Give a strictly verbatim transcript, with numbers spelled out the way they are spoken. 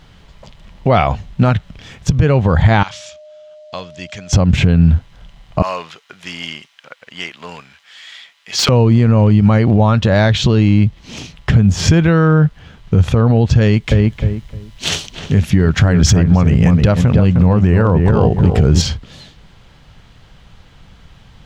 Wow, not it's a bit over half of the consumption of the Yate Loon. So, you know, you might want to actually consider the thermal take if you're trying to save money, and definitely ignore the Aerocool because